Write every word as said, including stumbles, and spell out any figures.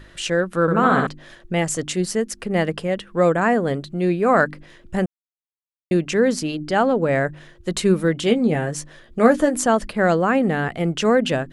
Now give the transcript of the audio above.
Hampshire, Vermont, Massachusetts, Connecticut, Rhode Island, New York, Pennsylvania, New Jersey, Delaware, the two Virginias, North and South Carolina, and Georgia